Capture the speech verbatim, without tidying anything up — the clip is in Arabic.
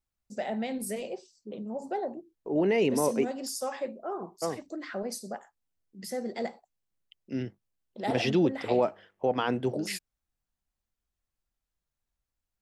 بامان زائف لان هو في بلده، ونايم بس اه المهاجر الصاحب اه اه صاحب كل حواسه بقى بسبب القلق، مم. القلق من كل مشدود، هو حاجه. هو ما عندهوش